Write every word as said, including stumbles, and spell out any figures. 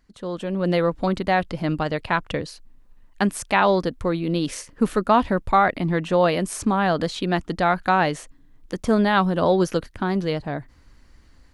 the children when they were pointed out to him by their captors, and scowled at poor Eunice, who forgot her part in her joy and smiled as she met the dark eyes that till now had always looked kindly at her.